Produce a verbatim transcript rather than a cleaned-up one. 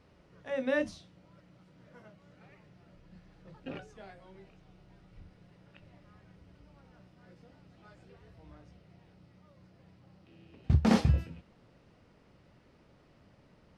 Hey, Mitch. Nice guy, homie.